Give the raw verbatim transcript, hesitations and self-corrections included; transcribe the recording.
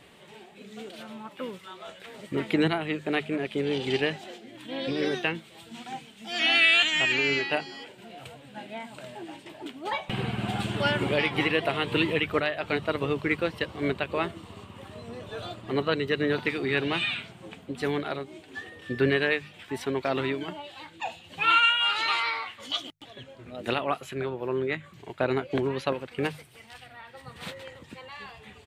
Mungkin nak hidup kena kena kini gila. Ini macam, kamu macam. Gari gila tahan tulis adi korai akan tar bahu kuri ko cek minta kau. Anak tu nijar nijar tiga uyar mah. Jaman ar dunia di sana kalau hidup mah. Dalam orang sen kau bolong lagi. Karena kumulu besar bakat kena.